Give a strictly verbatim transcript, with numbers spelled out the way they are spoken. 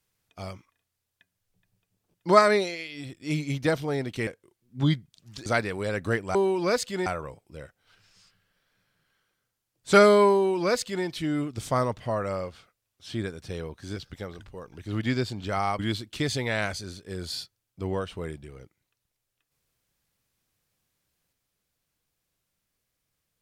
Um, well, I mean, he, he definitely indicated we, as I did, we had a great lateral. So let's get into lateral there. So let's get into the final part of seat at the table, because this becomes important, because we do this in job. We do this, kissing ass is, is the worst way to do it.